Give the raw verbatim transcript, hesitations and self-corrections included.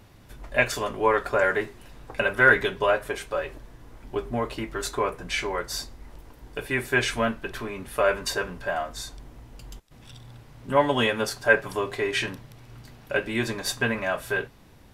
Excellent water clarity and a very good blackfish bite, with more keepers caught than shorts. A few fish went between five and seven pounds. Normally in this type of location, I'd be using a spinning outfit,